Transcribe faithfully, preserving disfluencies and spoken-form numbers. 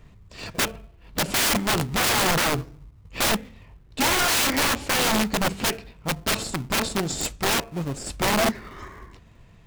But the food was boiled. Hey, do you know how far you can flick a Brussels sprout with a spoon?